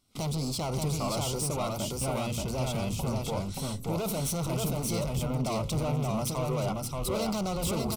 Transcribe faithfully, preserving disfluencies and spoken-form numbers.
但是一下子就少了十四万粉，让人实在是很困惑。有的粉丝还是不解，问道：“这叫怎么操作呀？”昨天看到的是五